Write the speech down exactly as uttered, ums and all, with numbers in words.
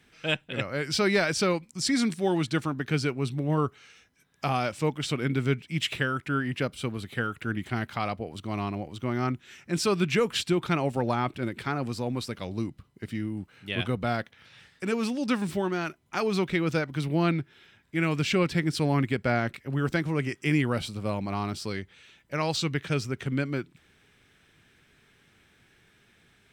You know, so yeah, so season four was different because it was more uh, focused on individual, each character, each episode was a character, and you kind of caught up what was going on and what was going on. And so the jokes still kind of overlapped, and it kind of was almost like a loop if you yeah. would go back. And it was a little different format. I was okay with that because, one, you know, the show had taken so long to get back, and we were thankful to get any Arrested Development, honestly. And also because of the commitment